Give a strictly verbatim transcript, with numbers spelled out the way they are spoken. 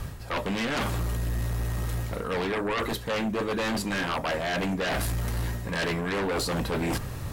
It's helping me out. That earlier work is paying dividends now by adding depth and adding realism to these